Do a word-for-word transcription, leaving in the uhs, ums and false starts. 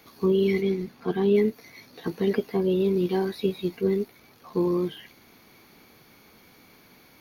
ohiaren garaian txapelketa gehien irabazi zituen jokoz.